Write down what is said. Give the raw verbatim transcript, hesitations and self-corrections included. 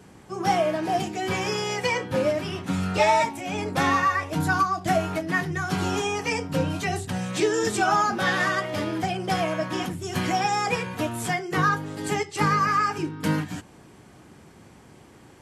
When I make a living, barely getting by, it's all taken and no giving. They just use your mind and they never give you credit. It's enough to drive you